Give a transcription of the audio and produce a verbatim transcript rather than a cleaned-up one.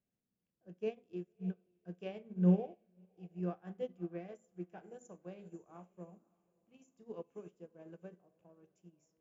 Again, if no, again, no, if you are under duress, regardless of where you are from, please do approach the relevant authorities.